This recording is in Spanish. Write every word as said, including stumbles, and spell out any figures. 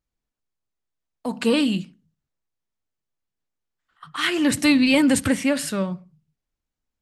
Ok. Ay, lo estoy viendo, es precioso.